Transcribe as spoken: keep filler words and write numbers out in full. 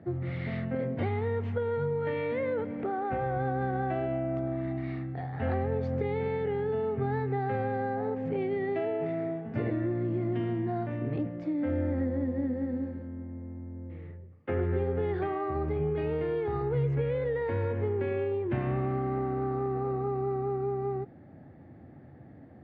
whenever we're apart. I stay to I love you. Do you love me too? Will you be holding me, always be loving me more?